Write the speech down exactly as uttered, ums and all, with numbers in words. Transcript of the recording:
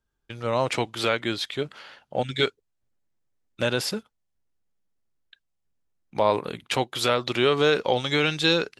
Bilmiyorum ama çok güzel gözüküyor. Onu gö Neresi? Vallahi çok güzel duruyor ve onu görünce